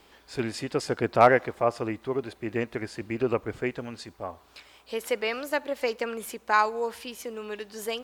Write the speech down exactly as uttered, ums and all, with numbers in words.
Solicito à secretária que faça a leitura do expediente recebido da Prefeita Municipal. Recebemos da Prefeita Municipal o ofício número duzentos